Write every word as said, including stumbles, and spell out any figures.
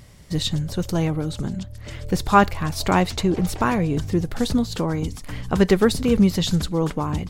Musicians with Leah Roseman. This podcast strives to inspire you through the personal stories of a diversity of musicians worldwide,